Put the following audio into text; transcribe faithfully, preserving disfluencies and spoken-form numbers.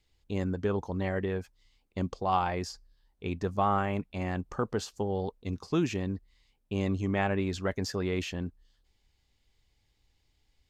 in the biblical narrative implies a divine and purposeful inclusion in humanity's reconciliation